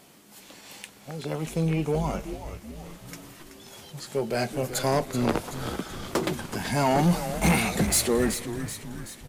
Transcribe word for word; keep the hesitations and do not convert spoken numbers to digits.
That's everything you'd want. Let's go back up top and look at the helm. Storage.